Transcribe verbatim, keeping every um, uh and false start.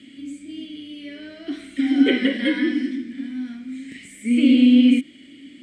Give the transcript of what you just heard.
C O